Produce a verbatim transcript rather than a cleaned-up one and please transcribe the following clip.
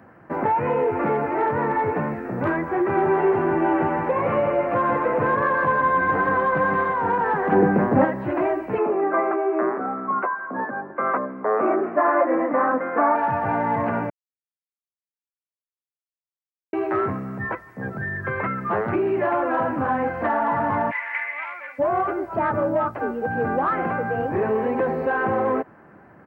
Jabberwocky if you want it to be. Building a sound.